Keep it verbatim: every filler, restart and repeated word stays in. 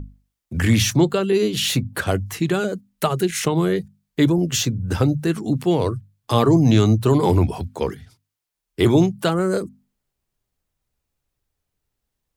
গ্রীষ্মকালে শিক্ষার্থীরা তাদের সময় এবং সিদ্ধান্তের উপর আরও নিয়ন্ত্রণ অনুভব করে এবং তারা